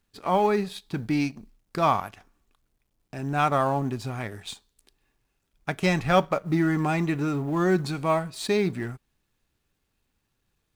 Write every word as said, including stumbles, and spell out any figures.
is always to be God and not our own desires. I can't help but be reminded of the words of our Savior,